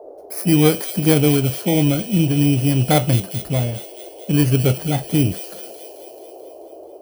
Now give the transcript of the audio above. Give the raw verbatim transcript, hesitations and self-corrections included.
He works together with a former Indonesian badminton player, Elizabeth Latif.